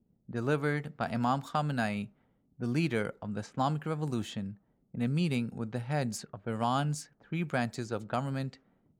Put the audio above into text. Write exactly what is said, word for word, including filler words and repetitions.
delivered by Imam Khamenei, the leader of the Islamic Revolution, in a meeting with the heads of Iran's three branches of government